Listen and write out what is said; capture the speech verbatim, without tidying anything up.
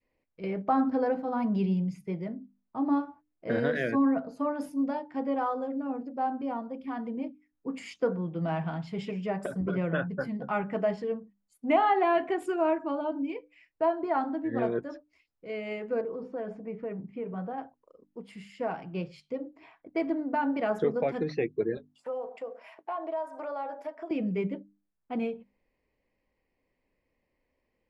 E, bankalara falan gireyim istedim. Ama Aha, e, evet. sonra sonrasında kader ağlarını ördü. Ben bir anda kendimi uçuşta buldum Erhan. Şaşıracaksın biliyorum. Bütün arkadaşlarım ne alakası var falan diye. Ben bir anda bir baktım. Evet. E, böyle uluslararası bir fir- firmada uçuşa geçtim. Dedim ben biraz Çok burada farklı bir tak sektör ya. çok çok ben biraz buralarda takılayım dedim. Hani